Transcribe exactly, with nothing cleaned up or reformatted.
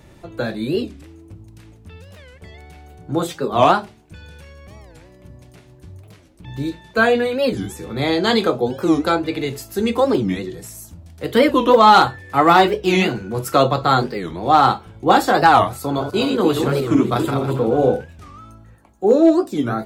あたり、もしくは、立体のイメージですよね。何かこう空間的で包み込むイメージです。え、ということは、arrive in を使うパターンというのは、話者がその in の後ろに来る場所のことを、大きな